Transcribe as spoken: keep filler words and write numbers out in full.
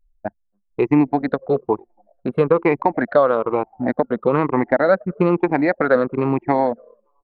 Es muy poquito cupo. Y siento que es complicado, la verdad. Es complicado. Por ejemplo, mi carrera sí tiene mucha salida, pero también tiene mucho.